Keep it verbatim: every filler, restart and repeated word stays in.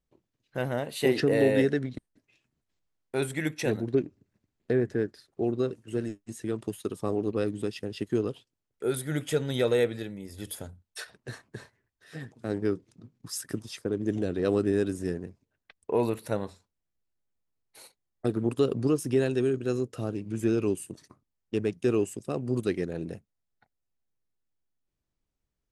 Hı hı, şey Foça'nın olduğu e, yere bir Özgürlük ya Çanı. burada, evet evet, orada güzel Instagram postları falan, orada bayağı güzel şeyler çekiyorlar. Özgürlük Çanı'nı yalayabilir miyiz lütfen? Kanka sıkıntı çıkarabilirler ya, ama deneriz yani. Olur, tamam. Kanka burada, burası genelde böyle biraz da tarihi müzeler olsun, yemekler olsun falan burada genelde.